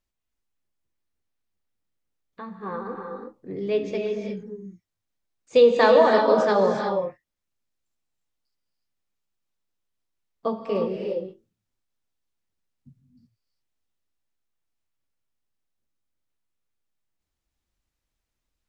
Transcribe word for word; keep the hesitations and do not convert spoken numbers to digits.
Ajá. Leche sin sabor o con sabor. Ok.